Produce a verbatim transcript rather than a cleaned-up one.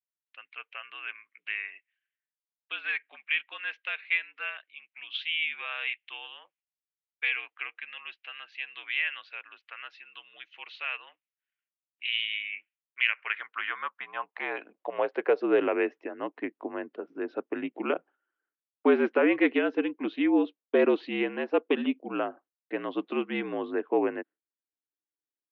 Están tratando de, de, pues de cumplir con esta agenda inclusiva y todo, pero creo que no lo están haciendo bien, o sea, lo están haciendo muy forzado. Y mira, por ejemplo, yo mi opinión que, como este caso de La Bestia, ¿no? Que comentas de esa película, pues está bien que quieran ser inclusivos, pero si en esa película que nosotros vimos de jóvenes